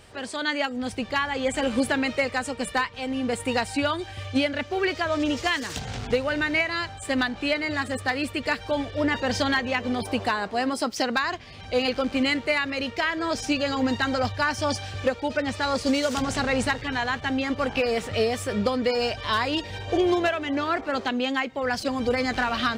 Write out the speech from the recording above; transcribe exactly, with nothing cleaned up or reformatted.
Persona diagnosticada y es el, justamente el caso que está en investigación y en República Dominicana. De igual manera se mantienen las estadísticas con una persona diagnosticada. Podemos observar en el continente americano siguen aumentando los casos, preocupa en Estados Unidos. Vamos a revisar Canadá también porque es, es donde hay un número menor, pero también hay población hondureña trabajando.